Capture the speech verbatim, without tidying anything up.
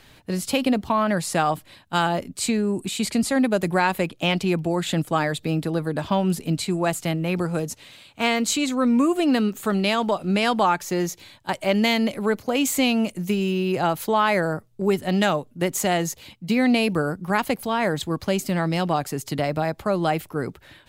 that has taken upon herself uh, to, she's concerned about the graphic anti-abortion flyers being delivered to homes in two West End neighborhoods. And she's removing them from nail bo- mailboxes uh, and then replacing the uh, flyer with a note that says, "Dear neighbor, graphic flyers were placed in our mailboxes today by a pro-life group.